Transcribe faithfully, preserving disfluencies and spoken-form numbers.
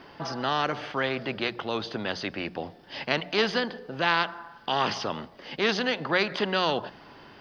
God's not afraid to get close to messy people. And isn't that awesome? Isn't it great to know